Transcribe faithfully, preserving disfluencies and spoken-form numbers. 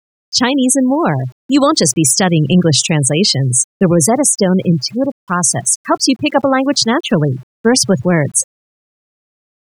Chinese, and more. You won't just be studying English translations. The Rosetta Stone intuitive process helps you pick up a language naturally, first with words,